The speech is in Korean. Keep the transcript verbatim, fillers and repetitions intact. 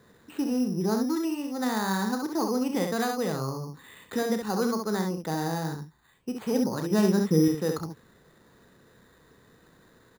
이런 분위기구나 하고 적응이 되더라고요. 그런데 밥을 먹고 나니까 이 제 머리가 이거 슬슬 걱